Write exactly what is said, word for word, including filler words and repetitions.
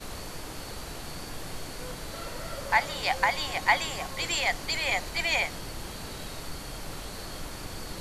Алле, алле, алле, привет, привет, привет.